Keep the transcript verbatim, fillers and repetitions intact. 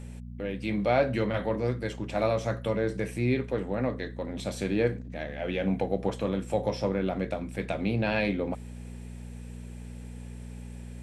Breaking Bad, yo me acuerdo de escuchar a los actores decir, pues bueno, que con esa serie eh, habían un poco puesto el foco sobre la metanfetamina y lo